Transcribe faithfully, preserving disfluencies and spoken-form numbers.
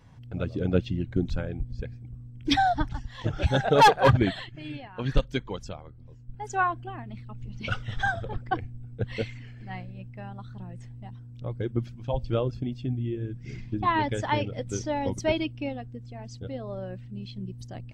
En dat je, en dat je hier kunt zijn, zegt hij nog. Of niet? Ja. Of is dat te kort samengevat? Het is wel klaar, nee, grapjes. Oké. Nee, ik uh, lach eruit, ja. Oké, okay, bevalt je wel het Venetian? Die, uh, die, ja, het is de, het is uh, de tweede keer dat ik dit jaar speel, ja. uh, Venetian Deep Stack.